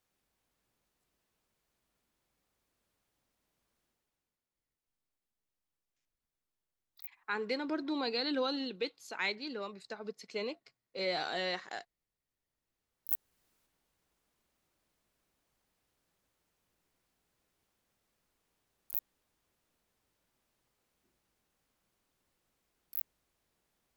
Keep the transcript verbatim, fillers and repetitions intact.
عندنا برضو مجال اللي هو البيتس عادي، اللي هو بيفتحوا بيتس كلينيك. آه، آه،